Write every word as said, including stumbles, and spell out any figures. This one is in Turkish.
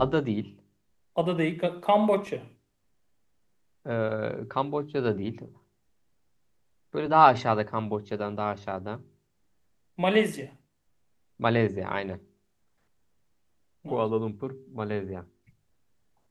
Ada değil. Ada değil. Ka- Kamboçya. Ee, Kamboçya da değil. Böyle daha aşağıda, Kamboçya'dan daha aşağıda. Malezya. Malezya aynen. Evet. Kuala Lumpur, Malezya.